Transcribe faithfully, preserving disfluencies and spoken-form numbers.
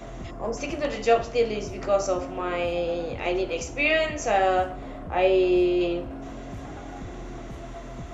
I'm sticking to the job still is because of my I need experience. Uh, I